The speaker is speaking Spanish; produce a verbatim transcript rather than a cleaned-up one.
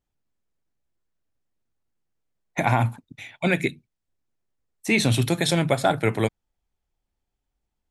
Ah, bueno, es que sí, son sustos que suelen pasar, pero por lo